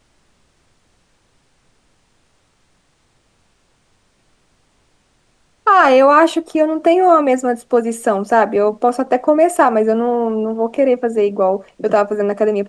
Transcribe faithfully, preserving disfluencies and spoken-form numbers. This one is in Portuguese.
Ah, eu acho que eu não tenho a mesma disposição, sabe? Eu posso até começar, mas eu não, não vou querer fazer igual eu tava fazendo na academia.